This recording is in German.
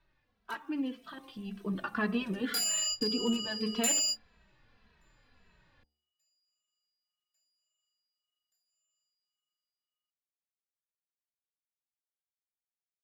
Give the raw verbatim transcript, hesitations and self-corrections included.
Administrativ und akademisch wird die Universität